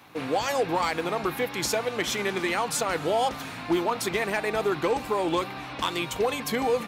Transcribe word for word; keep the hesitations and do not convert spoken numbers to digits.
Wild ride in the number fifty-seven machine into the outside wall. We once again had another GoPro look on the twenty-two of